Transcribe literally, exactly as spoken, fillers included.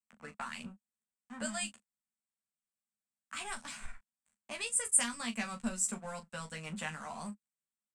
perfectly fine. Mm-hmm. But, like, I don't... It makes it sound like I'm opposed to world building in general.